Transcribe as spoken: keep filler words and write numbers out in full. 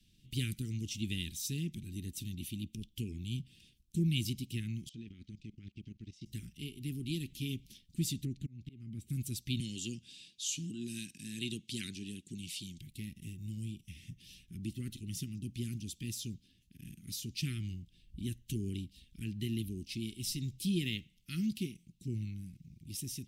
avviata con voci diverse per la direzione di Filippo Ottoni, con esiti che hanno sollevato anche qualche perplessità, e devo dire che qui si tocca un tema abbastanza spinoso sul eh, ridoppiaggio di alcuni film, perché eh, noi eh, abituati come siamo al doppiaggio spesso eh, associamo gli attori a delle voci, e, e sentire anche con gli stessi